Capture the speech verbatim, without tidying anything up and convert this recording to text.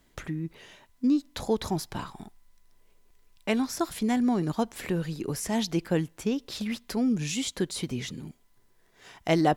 plus, ni trop transparent. Elle en sort finalement une robe fleurie au sage décolleté qui lui tombe juste au-dessus des genoux. Elle la